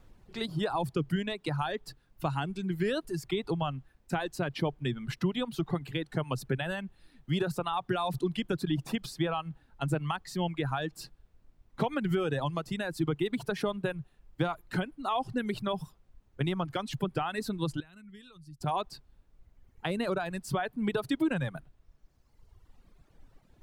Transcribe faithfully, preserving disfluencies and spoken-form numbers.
hier auf der Bühne Gehalt verhandeln wird. Es geht um einen Teilzeitjob neben dem Studium, so konkret können wir es benennen, wie das dann abläuft und gibt natürlich Tipps, wie er dann an sein Maximumgehalt kommen würde. Und Martina, jetzt übergebe ich das schon, denn wir könnten auch nämlich noch, wenn jemand ganz spontan ist und was lernen will und sich traut, eine oder einen zweiten mit auf die Bühne nehmen.